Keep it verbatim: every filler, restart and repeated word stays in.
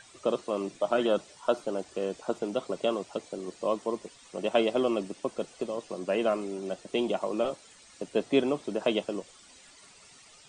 تفكر اصلا في حاجه تحسنك، تحسن دخلك يعني وتحسن مستواك برضه. ما دي حاجه حلوه انك بتفكر في كده اصلا، بعيد عن انك هتنجح او لا، التفكير نفسه دي حاجه حلوه.